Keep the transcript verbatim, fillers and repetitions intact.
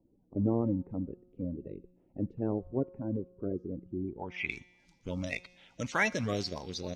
a non-incumbent candidate, and tell what kind of president he or she will make. When Franklin Roosevelt was elected